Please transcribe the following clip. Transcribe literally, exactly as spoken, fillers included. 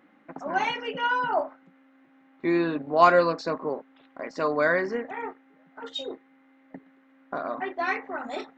Away we go! Dude, water looks so cool. Alright, so where is it? Oh, shoot. Uh-oh. I died from it.